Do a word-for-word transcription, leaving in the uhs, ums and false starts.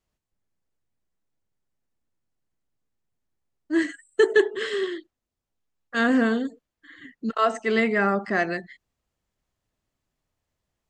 Aham. Nossa, que legal, cara.